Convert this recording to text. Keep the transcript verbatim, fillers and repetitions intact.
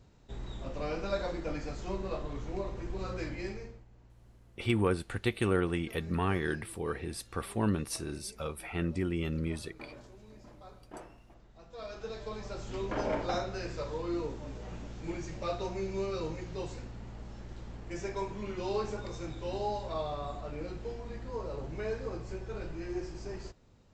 a través de la capitalización de la producción hortícola de bienes. He was particularly admired for his performances of Handelian music.